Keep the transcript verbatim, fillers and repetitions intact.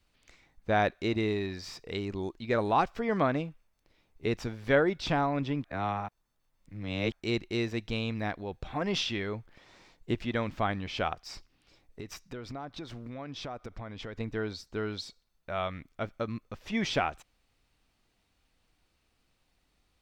that it is a you get a lot for your money. It's a very challenging. Uh, it is a game that will punish you if you don't find your shots. It's there's not just one shot to punish you. I think there's there's um, a, a, a few shots.